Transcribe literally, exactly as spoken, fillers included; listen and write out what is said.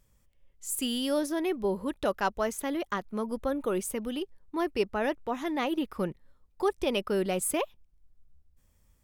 C ই অ' জনে বহুত টকা পইচা লৈ আত্মগোপন কৰিছে বুলি মই পেপাৰত পঢ়া নাই দেখোন। ক'ত তেনেকৈ ওলাইছে?